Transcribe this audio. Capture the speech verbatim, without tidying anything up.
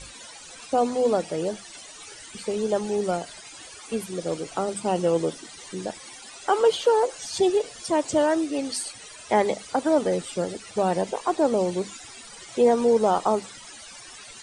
Şu an Muğla'dayım. İşte yine Muğla, İzmir olur, Antalya olur ikisinde. Ama şu an şehir çerçevem geniş. Yani Adana'da yaşıyorum bu arada. Adana olur. Yine Muğla, Antalya.